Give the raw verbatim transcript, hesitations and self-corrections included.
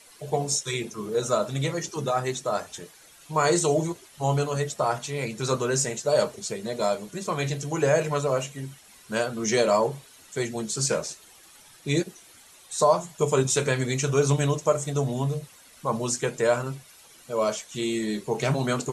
o conceito, exato. Ninguém vai estudar Restart. Mas houve um fenômeno Restart entre os adolescentes da época, isso é inegável. Principalmente entre mulheres, mas eu acho que, né, no geral, fez muito sucesso. E só que eu falei do C P M vinte e dois, Um Minuto para o Fim do Mundo, uma música eterna. Eu acho que qualquer momento que